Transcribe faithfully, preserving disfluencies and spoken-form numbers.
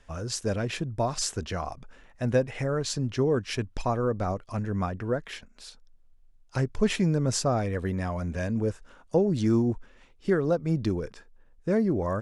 was that I should boss the job, and that Harris and George should potter about under my directions. I pushing them aside every now and then with, "Oh, you, here, let me do it. There you are,